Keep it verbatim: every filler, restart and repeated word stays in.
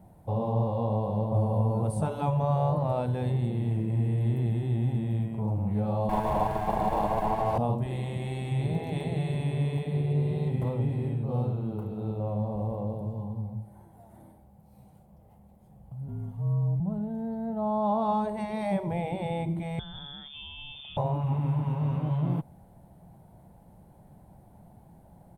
अस्सलामु अलैकुम या